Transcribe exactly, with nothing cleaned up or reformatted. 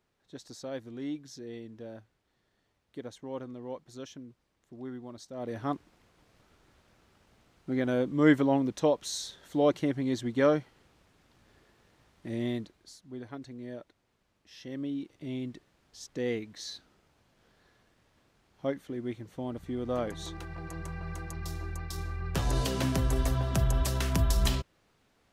just to save the legs and uh, get us right in the right position for where we want to start our hunt. We're going to move along the tops, fly camping as we go, and we're hunting out chamois and stags. Hopefully we can find a few of those.